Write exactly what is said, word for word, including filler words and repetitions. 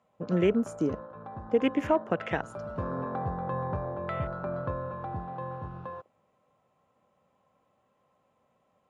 Lebensstil, der D P V-Podcast.